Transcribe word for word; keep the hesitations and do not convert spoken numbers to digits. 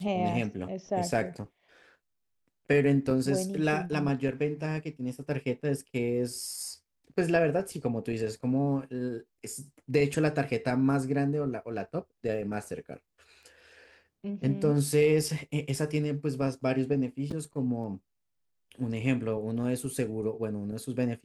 Un Gea, ejemplo, exacto. exacto. Pero entonces la, la Buenísimo. mayor ventaja que tiene esta tarjeta es que es, pues la verdad, sí, como tú dices, como el- es de hecho la tarjeta más grande o la, o la top de Mastercard. Ujú. Entonces, e- esa tiene pues vas- varios beneficios como un ejemplo, uno de sus seguros, bueno, uno de sus beneficios